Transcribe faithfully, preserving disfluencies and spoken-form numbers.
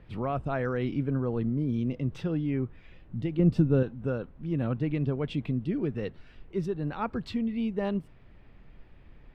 does Roth I R A even really mean until you dig into the, the, you know, dig into what you can do with it. Is it an opportunity then